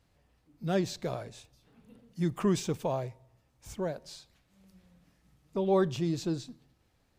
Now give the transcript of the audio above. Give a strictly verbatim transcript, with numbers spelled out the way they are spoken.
nice guys. You crucify threats. The Lord Jesus